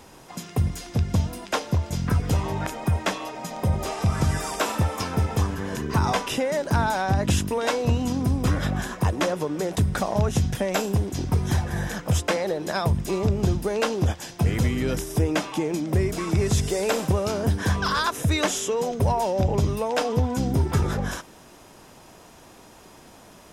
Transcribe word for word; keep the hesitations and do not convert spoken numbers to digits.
How can I explain? I never meant to cause you pain. I'm standing out in the rain. Maybe you're thinking, maybe it's game, but I feel so all alone.